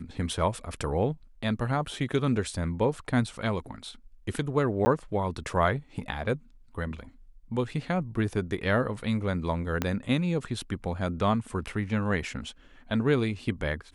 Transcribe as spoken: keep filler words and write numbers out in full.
himself, after all, and perhaps he could understand both kinds of eloquence. If it were worth while to try, he added, grimly. But he had breathed the air of England longer than any of his people had done for three generations, and really he begged